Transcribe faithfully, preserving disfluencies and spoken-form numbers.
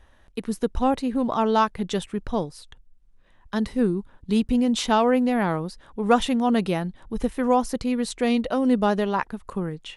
It was the party whom Arlach had just repulsed, and who, leaping and showering their arrows, were rushing on again with a ferocity restrained only by their lack of courage.